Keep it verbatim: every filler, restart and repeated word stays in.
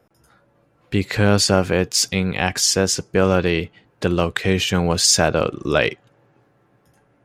Because of its inaccessibility, the location was settled late.